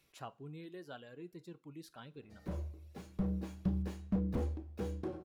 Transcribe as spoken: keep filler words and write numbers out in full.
छापून येयले जाल्यारय तेचेर पुलीस कांय करिना.